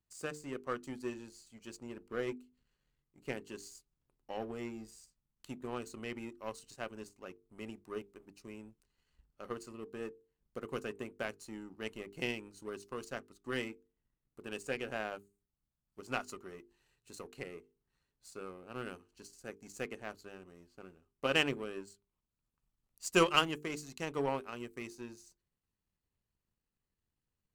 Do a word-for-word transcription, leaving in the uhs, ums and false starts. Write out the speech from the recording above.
necessity of Part Tuesdays. You just need a break. You can't just always keep going. So maybe also just having this like mini break in between uh, hurts a little bit. But of course, I think back to Ranking of Kings, where his first half was great, but then his second half was not so great, just okay. So I don't know, just like these second halves of animes, I don't know. But anyways, still On Your Faces. You can't go wrong on Your Faces.